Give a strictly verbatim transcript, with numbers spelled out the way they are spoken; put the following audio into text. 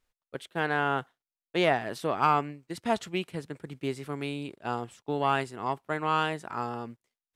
which kind of, but yeah. So um, this past week has been pretty busy for me, um, school wise and offline wise. Um,